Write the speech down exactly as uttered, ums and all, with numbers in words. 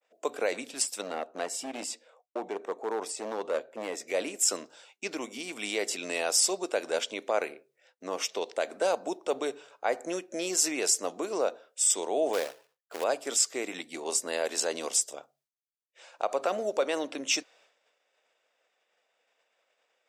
Покровительственно относились обер-прокурор Синода князь Голицын и другие влиятельные особы тогдашней поры. Но что тогда будто бы отнюдь неизвестно было суровое квакерское религиозное резонерство. А потому упомянутым читателям